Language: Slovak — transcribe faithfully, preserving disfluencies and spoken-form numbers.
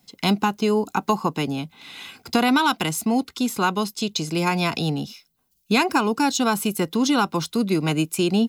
empatiu a pochopenie, ktoré mala pre smútky, slabosti či zlyhania iných. Janka Lukáčová síce túžila po štúdiu medicíny,